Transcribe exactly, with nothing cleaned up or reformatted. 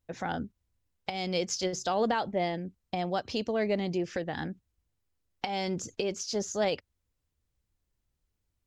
from. And it's just all about them and what people are going to do for them. And it's just like,